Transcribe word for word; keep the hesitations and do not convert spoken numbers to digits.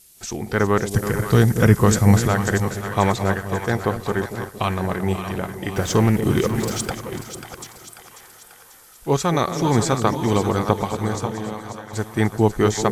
Suun terveydestä kertoi erikoishammaslääkäri, hammaslääketieteen tohtori Anna-Mari Nihtilä Itä-Suomen yliopistosta. Osana Suomi sata juhlavuoden tapahtumia asettiin Kuopiossa